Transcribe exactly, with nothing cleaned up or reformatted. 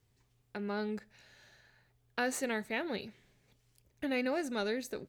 among us in our family. And I know as mothers that